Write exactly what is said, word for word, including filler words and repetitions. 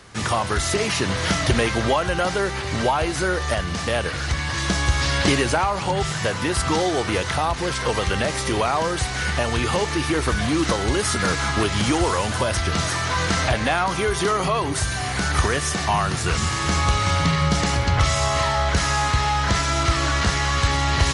conversation to make one another wiser and better. It is our hope that this goal will be accomplished over the next two hours, and we hope to hear from you, the listener, with your own questions. And now here's your host, Chris Arnzen.